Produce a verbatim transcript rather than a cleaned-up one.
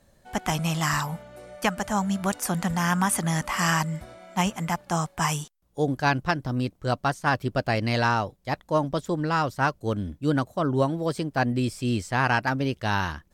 ป้าไตในลาวจำปาทองมีบทสนทนามาเสนอทานในอันดับต่อไปองค์การพันธมิตรเพื่อประชาธิปไตยในลาวจัดกองประชุมลาวสากลอยู่นครหลวงวอชิงตันดีซีสหรัฐอเมริกา